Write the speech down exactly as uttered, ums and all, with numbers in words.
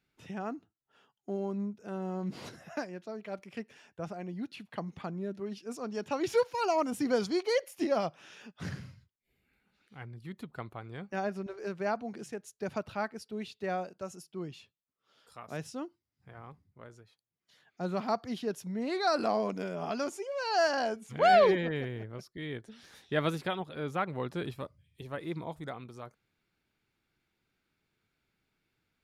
Intern. Und ähm, jetzt habe ich gerade gekriegt, dass eine YouTube-Kampagne durch ist und jetzt habe ich super Laune, Sievers. Wie geht's dir? Eine YouTube-Kampagne? Ja, also eine Werbung ist jetzt, der Vertrag ist durch, der, das ist durch. Krass. Weißt du? Ja, weiß ich. Also habe ich jetzt mega Laune. Hallo Siemens! Hey, Woo! Was geht? Ja, was ich gerade noch äh, sagen wollte, ich war, ich war eben auch wieder am besagten